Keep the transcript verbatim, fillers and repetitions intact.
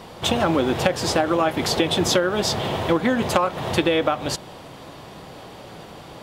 I'm with the Texas AgriLife Extension Service, and we're here to talk today about mosquitoes.